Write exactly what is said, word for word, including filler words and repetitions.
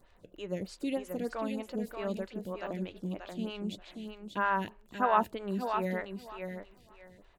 either students either that are going into the field or people that are making a change. Uh, how often you hear